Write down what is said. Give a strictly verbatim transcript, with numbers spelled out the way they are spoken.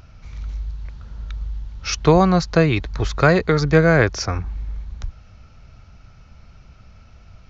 Что она стоит, пускай разбирается!